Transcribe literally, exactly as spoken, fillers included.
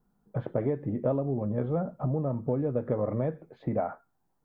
Espagueti a la bolonyesa amb una ampolla de cabernet sirà.